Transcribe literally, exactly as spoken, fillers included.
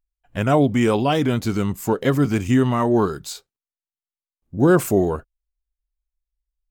and I will be a light unto them for ever that hear my words. Wherefore,